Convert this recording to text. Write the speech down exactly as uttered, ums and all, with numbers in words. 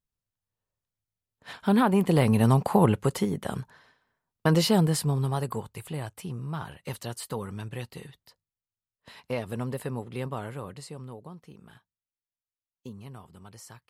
Han hade inte längre någon koll på tiden, men det kändes som om de hade gått i flera timmar efter att stormen bröt ut. Även om det förmodligen bara rörde sig om någon timme. Ingen av dem hade sagt